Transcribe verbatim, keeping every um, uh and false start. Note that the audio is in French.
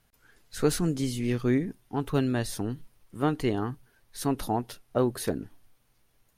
soixante-dix-huit rue Antoine Masson, vingt et un, cent trente à Auxonne